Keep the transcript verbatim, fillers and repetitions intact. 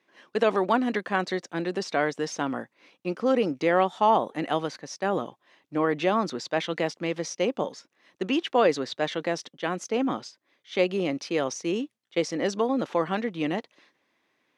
With over one hundred concerts under the stars this summer, including Daryl Hall and Elvis Costello, Norah Jones with special guest Mavis Staples, the Beach Boys with special guest John Stamos, Shaggy and T L C, Jason Isbell and the four hundred Unit,